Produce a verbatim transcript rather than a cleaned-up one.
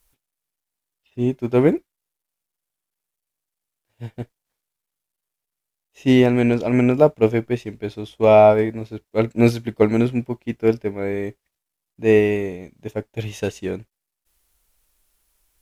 Sí, ¿tú también? Sí, al menos, al menos la profe pues sí empezó suave, nos, es- al- nos explicó al menos un poquito del tema de, de, de factorización.